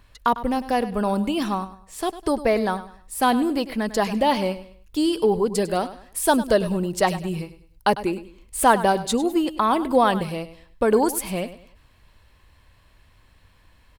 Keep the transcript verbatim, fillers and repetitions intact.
ਆਪਣਾ ਘਰ ਬਣਾਉਂਦੇ ਹਾਂ, ਸਭ ਤੋਂ ਪਹਿਲਾਂ ਸਾਨੂੰ ਦੇਖਣਾ ਚਾਹੀਦਾ ਹੈ ਕਿ ਉਹ ਜਗ੍ਹਾ ਸਮਤਲ ਹੋਣੀ ਚਾਹੀਦੀ ਹੈ ਅਤੇ ਸਾਡਾ ਜੋ ਵੀ ਆਂਢ ਗੁਆਂਢ ਹੈ, ਪੜੋਸ ਹੈ,